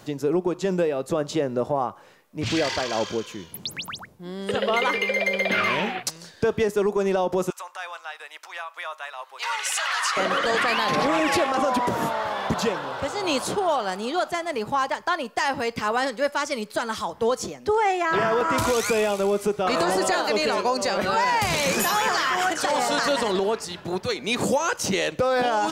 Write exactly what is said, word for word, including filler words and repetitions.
金子，如果真的要赚钱的话，你不要带老婆去。嗯，怎么了？嗯、特别是如果你老婆是从台湾来的，你不要不要带老婆去。钱都在那里，因为钱马上就不见了。可是你错了，你如果在那里花掉，当你带回台湾，你就会发现你赚了好多钱。对呀。对啊，我听过这样的，我知道。你都是这样跟你老公讲的。对，当然。就是这种逻辑不对，你花钱。对啊。